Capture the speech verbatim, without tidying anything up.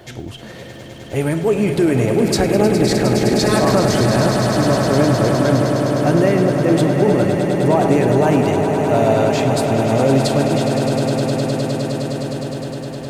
He went, what are you doing here? We've taken over this country. It's our country now. Remember, remember. And then there was a woman right there, a lady. Uh, she must have been in her early twenties.